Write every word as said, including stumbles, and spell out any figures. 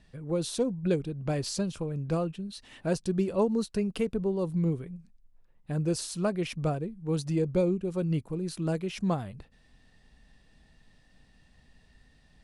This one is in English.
It was so bloated by sensual indulgence as to be almost incapable of moving, and this sluggish body was the abode of an equally sluggish mind.